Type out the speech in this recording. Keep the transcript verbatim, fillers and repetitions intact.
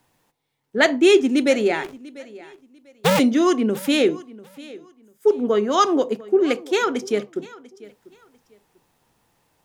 laddeji Liberia ɓe njooɗi no feewi fuɗgo yotgo e kulle kewɗe certude